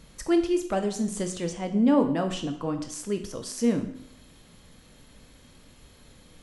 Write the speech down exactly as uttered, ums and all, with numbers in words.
Squinty's brothers and sisters had no notion of going to sleep so soon.